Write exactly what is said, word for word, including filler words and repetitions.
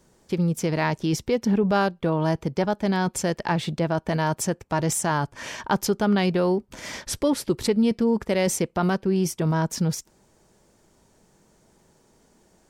Návštěvníci vrátí zpět zhruba do let devatenáct set až devatenáct set padesát. A co tam najdou? Spoustu předmětů, které si pamatují z domácností.